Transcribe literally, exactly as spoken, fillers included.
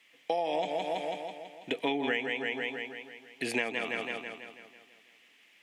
All the O-ring is now gone.